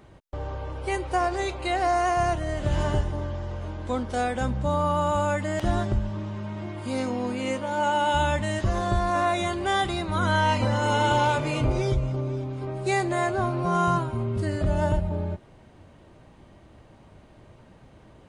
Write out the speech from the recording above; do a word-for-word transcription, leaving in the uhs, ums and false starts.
என் தலை கேடுற பொன் தடம் போடுற என் உயிராடுற என்னடி மாயாவினி என்ன மாத்துற